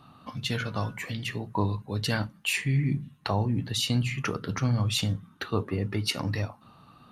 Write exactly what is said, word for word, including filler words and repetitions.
介绍到全球各个国家、区域、岛屿的先驱者的重要性特别被强调。